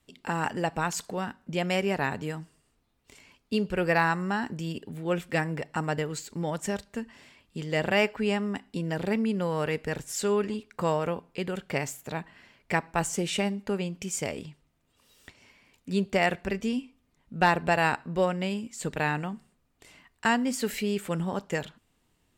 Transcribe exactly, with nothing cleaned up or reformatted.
a La Pasqua di Ameria Radio, in programma di Wolfgang Amadeus Mozart il Requiem in Re minore per soli, coro ed orchestra K seicentoventisei. Gli interpreti Barbara Bonney, soprano, Anne-Sophie von Hotter,